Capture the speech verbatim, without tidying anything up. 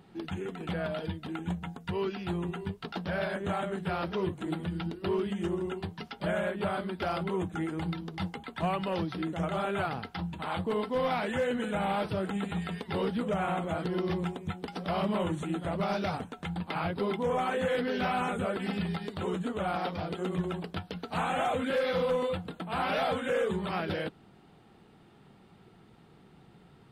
ìdí mi dẹ́rìndì oyè o ẹ̀yà mi ta gòkè oyè o ẹ̀yà mi ta gòkè o ọmọ òsì kàbálà àkókò ayé mi lásọdí mojú bàbá mi o ọmọ òsì kàbálà àkókò ayé mi lásọdí mojú bàbá mi o ara ulé o ara ulé o malẹ.